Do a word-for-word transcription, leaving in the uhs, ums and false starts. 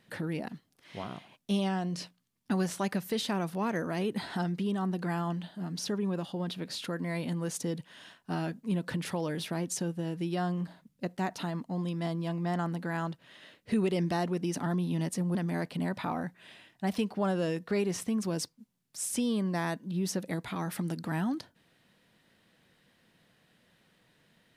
Korea. Wow. And it was like a fish out of water, right? Um, being on the ground, um, serving with a whole bunch of extraordinary enlisted, uh, you know, controllers, right? So the the young, at that time, only men, young men on the ground who would embed with these Army units and with American air power. And I think one of the greatest things was seeing that use of air power from the ground.